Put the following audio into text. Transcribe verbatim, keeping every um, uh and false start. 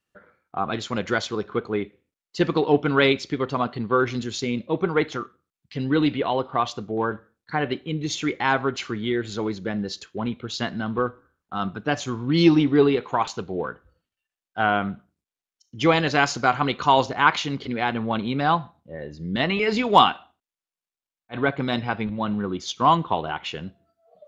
Um, I just want to address really quickly. Typical open rates, people are talking about conversions you're seeing. Open rates are can really be all across the board. Kind of the industry average for years has always been this twenty percent number, um, but that's really, really across the board. Um, Joanne has asked about how many calls to action can you add in one email? As many as you want. I'd recommend having one really strong call to action